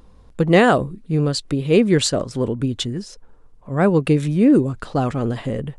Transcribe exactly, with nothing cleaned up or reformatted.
But now you must behave yourselves, little beeches, or I will give you a clout on the head."